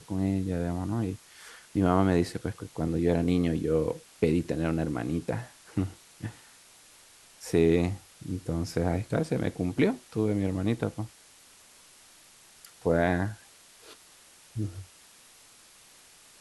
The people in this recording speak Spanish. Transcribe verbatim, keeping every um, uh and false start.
con ella, digamos, ¿no? Y mi mamá me dice, pues, que cuando yo era niño yo pedí tener una hermanita. Sí, entonces ahí está, se me cumplió. Tuve mi hermanita, pues. Pues,